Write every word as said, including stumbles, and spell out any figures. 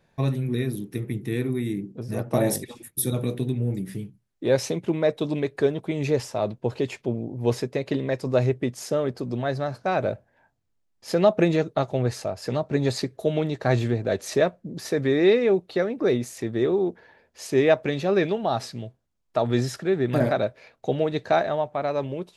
fala de inglês o tempo inteiro e, né, parece que não Exatamente. funciona para todo mundo, enfim. E é sempre um método mecânico e engessado, porque, tipo, você tem aquele método da repetição e tudo mais, mas, cara, você não aprende a a conversar, você não aprende a se comunicar de verdade. Você, a- você vê o que é o inglês, você vê o, você aprende a ler no máximo, talvez escrever, mas, É, cara, comunicar é uma parada muito